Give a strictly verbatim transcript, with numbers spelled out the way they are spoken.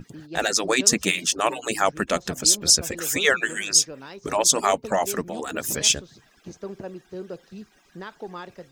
and as a way to gauge not only how productive a specific fee earner is, but also how profitable and efficient.